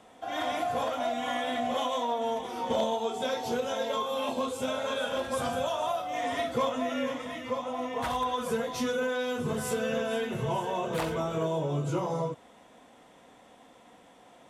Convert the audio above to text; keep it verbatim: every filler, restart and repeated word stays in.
با ذکر یا حسین صفا میکنیم، با ذکر حسین حال مرا جان